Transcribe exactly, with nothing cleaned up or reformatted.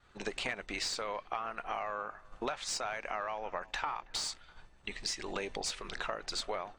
the canopy. So on our left side are all of our tops. You can see the labels from the cards as well.